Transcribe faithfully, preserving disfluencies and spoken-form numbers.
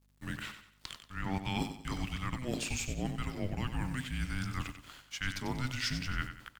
Rüyada Yahudileri mahsus olan bir aura görmek iyi değildir. Şeytani düşünce